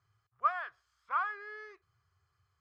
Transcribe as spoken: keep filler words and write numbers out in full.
West Side.